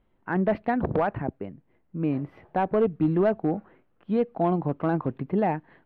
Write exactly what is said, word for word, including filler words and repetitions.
understand what happen means तापर बिलुआ को किए कौन घटना घटी थिला